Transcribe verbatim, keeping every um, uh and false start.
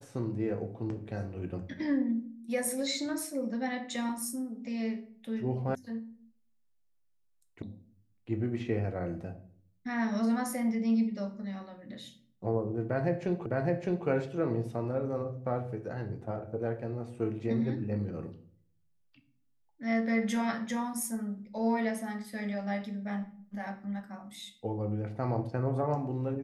Johnson diye okunurken duydum. Yazılışı nasıldı? Ben hep Johnson diye duydum. Johansson gibi bir şey herhalde. Ha, o zaman senin dediğin gibi de okunuyor olabilir. Olabilir. Ben hep çünkü ben hep çünkü karıştırıyorum. İnsanlara da nasıl tarif eder, hani tarif ederken nasıl Hı söyleyeceğimi de hı. bilemiyorum. Evet, böyle Jo- Johnson o ile sanki söylüyorlar gibi ben de aklımda kalmış. Olabilir. Tamam. Sen o zaman bunları